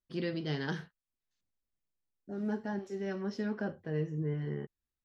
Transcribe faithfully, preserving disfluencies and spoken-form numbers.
きるみたいな。そんな感じで面白かったですね。